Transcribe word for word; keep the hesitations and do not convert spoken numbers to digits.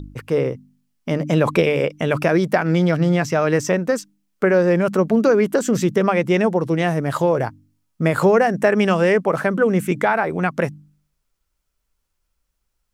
es que, en, en, los que, en los que habitan niños, niñas y adolescentes, pero desde nuestro punto de vista es un sistema que tiene oportunidades de mejora. Mejora en términos de, por ejemplo, unificar algunas prestaciones